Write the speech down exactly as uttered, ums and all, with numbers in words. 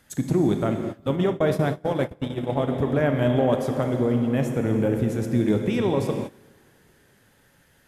skulle tro, utan de jobbar i så här kollektiv, och har du problem med en låt så kan du gå in i nästa rum där det finns en studio till, och så